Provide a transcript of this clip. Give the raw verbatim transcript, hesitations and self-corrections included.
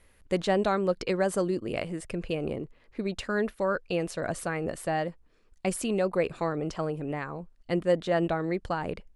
The gendarme looked irresolutely at his companion, who returned for answer a sign that said, "I see no great harm in telling him now," and the gendarme replied,